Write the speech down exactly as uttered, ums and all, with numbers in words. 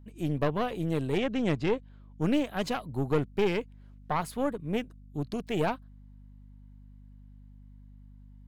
ᱤᱧ ᱵᱟᱵᱟ ᱤᱧᱮ ᱞᱟᱹᱭ ᱟᱹᱫᱤᱧᱟ ᱡᱮ ᱩᱱᱤ ᱟᱡᱟᱜ ᱜᱩᱜᱚᱞ ᱯᱮ ᱯᱟᱥᱳᱣᱟᱨᱰ ᱢᱤᱫ ᱩᱛᱩ ᱛᱮᱭᱟᱜ